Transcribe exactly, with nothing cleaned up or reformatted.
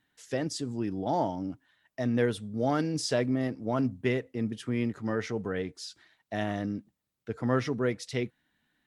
offensively long. And there's one segment, one bit in between commercial breaks, and the commercial breaks take